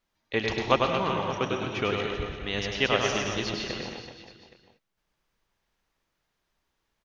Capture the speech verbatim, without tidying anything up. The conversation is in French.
Elle trouve rapidement un emploi de couturier, mais aspire à s'élever socialement.